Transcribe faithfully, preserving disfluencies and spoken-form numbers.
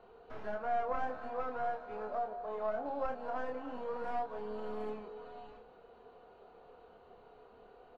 السماوات وما في الأرض وهو العلي العظيم.